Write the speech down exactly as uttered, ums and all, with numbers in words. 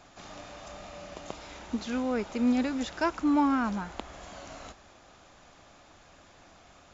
джой ты меня любишь как мама